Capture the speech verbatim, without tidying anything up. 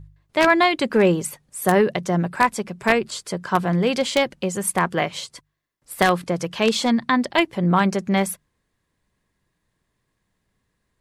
There are no degrees, so a democratic approach to Coven leadership is established. Self-dedication and open-mindedness